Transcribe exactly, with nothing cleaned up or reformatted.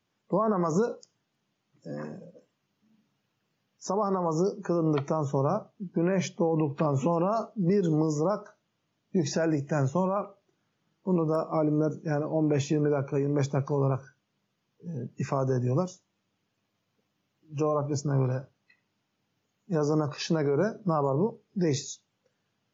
Dua namazı e, sabah namazı kılındıktan sonra, güneş doğduktan sonra, bir mızrak yükseldikten sonra, bunu da alimler yani on beş yirmi dakika, yirmi beş dakika olarak e, ifade ediyorlar. Coğrafyasına göre, yazına, kışına göre ne yapar bu? Değişir.